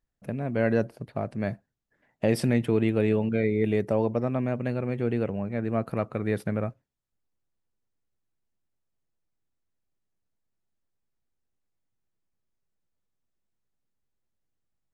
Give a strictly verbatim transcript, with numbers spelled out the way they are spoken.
है ना, बैठ जाते सब साथ में। ऐसे नहीं चोरी करी होंगे, ये लेता होगा, पता ना मैं अपने घर में चोरी करूंगा क्या, दिमाग खराब कर दिया इसने मेरा।